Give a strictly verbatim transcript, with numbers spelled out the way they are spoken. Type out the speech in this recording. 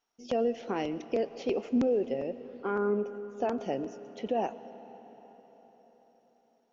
He is usually found guilty of murder and sentenced to death.